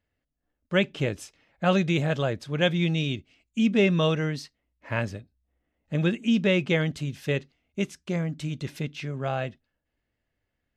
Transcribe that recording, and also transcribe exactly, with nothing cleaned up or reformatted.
Brake kits, L E D headlights, whatever you need, eBay Motors has it. And with eBay Guaranteed Fit, it's guaranteed to fit your ride